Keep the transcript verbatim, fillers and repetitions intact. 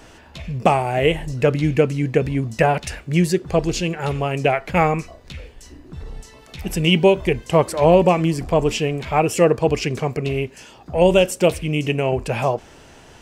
by w w w dot music publishing online dot com. It's an ebook. It talks all about music publishing, how to start a publishing company, all that stuff you need to know to help